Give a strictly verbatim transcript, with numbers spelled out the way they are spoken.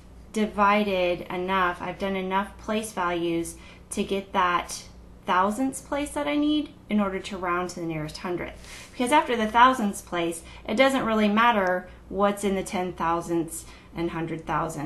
divided enough, I've done enough place values to get that thousandths place that I need in order to round to the nearest hundredth. Because after the thousandths place, it doesn't really matter what's in the ten thousandths and hundred thousandths.